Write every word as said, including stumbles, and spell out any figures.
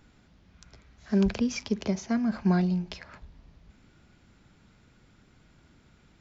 английский для самых маленьких